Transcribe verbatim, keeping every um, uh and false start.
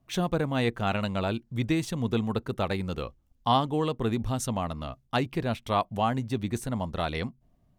രക്ഷാപരമായ കാരണങ്ങളാൽ വിദേശ മുതൽമുടക്ക് തടയുന്നത് ആഗോള പ്രതിഭാസമാണെന്ന് ഐക്യരാഷ്ട്ര വാണിജ്യ വികസന മന്ത്രാലയം